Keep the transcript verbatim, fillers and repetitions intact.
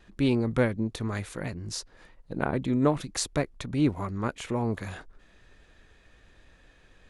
being a burden to my friends, and I do not expect to be one much longer.